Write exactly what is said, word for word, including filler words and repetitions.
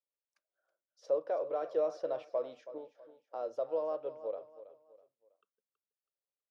Selka obrátila se na špalíčku a zavolala do dvora.